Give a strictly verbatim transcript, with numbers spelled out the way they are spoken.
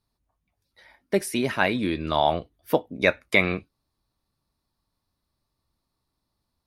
的士喺元朗福日徑